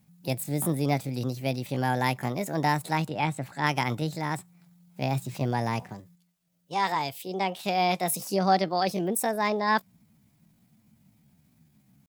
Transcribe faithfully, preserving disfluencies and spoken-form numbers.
Jetzt wissen Sie natürlich nicht, wer die Firma Lycon ist, und da ist gleich die erste Frage an dich, Lars. Wer ist die Firma Lycon? Ja, Ralf, vielen Dank, dass ich hier heute bei euch in Münster sein darf.